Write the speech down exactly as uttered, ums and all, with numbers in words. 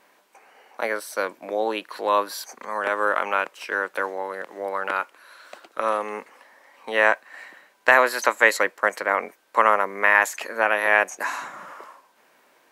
I guess, uh, woolly gloves or whatever. I'm not sure if they're wool or, wool or not. Um, yeah, that was just a face I printed out and put on a mask that I had.